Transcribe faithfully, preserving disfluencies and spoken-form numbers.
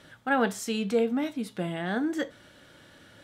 when I went to see Dave Matthews Band.